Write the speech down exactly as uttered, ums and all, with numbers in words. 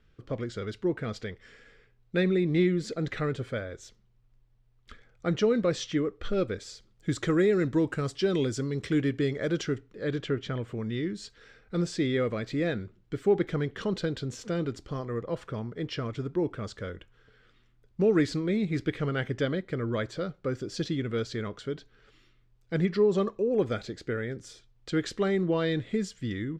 of public service broadcasting, namely news and current affairs. I'm joined by Stuart Purvis, whose career in broadcast journalism included being editor of, editor of Channel four News and the C E O of I T N, before becoming content and standards partner at Ofcom in charge of the broadcast code. More recently, he's become an academic and a writer, both at City University and Oxford, and he draws on all of that experience to explain why, in his view,